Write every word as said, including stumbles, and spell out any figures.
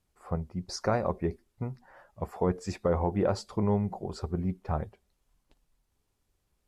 von Deep-Sky-Objekten erfreut sich bei Hobbyastronomen großer Beliebtheit.